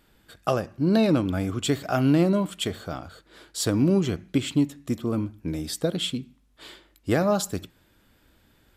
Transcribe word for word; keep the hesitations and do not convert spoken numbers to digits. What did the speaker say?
Ale nejenom na jihu Čech a nejenom v Čechách se může pyšnit titulem nejstarší. Já vás teď